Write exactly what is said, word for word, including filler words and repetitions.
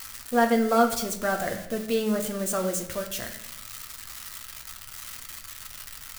Levin loved his brother, but being with him was always a torture.